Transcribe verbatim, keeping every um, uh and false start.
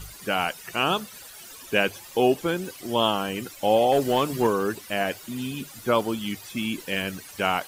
dot com. That's open line, all one word, at E W T N dot